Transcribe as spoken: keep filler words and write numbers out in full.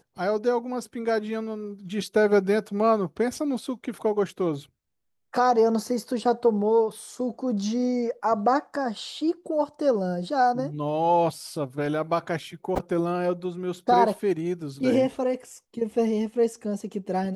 Aí eu dei algumas pingadinhas no- de stevia dentro, mano. Pensa no suco que ficou gostoso. Cara, eu não sei se tu já tomou suco de abacaxi com hortelã, já, né? Nossa, velho, abacaxi com hortelã é um dos meus Cara, preferidos, que velho. refrex... que refrescância que traz,